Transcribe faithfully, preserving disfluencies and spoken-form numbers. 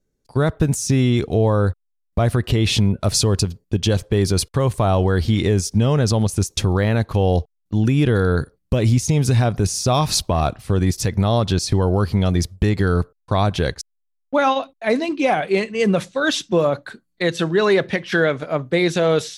discrepancy or bifurcation of sorts of the Jeff Bezos profile, where he is known as almost this tyrannical leader, but he seems to have this soft spot for these technologists who are working on these bigger projects. Well, I think, yeah, in, in the first book, it's a really a picture of, of Bezos